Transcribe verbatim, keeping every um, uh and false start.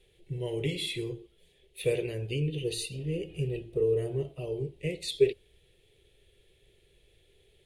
Mauricio Fernandini recibe en el programa a un expresidente